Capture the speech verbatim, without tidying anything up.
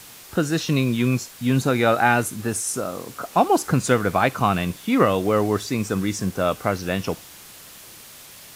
positioning Yoon, Yoon Suk-yeol as this uh, almost conservative icon and hero, where we're seeing some recent uh, presidential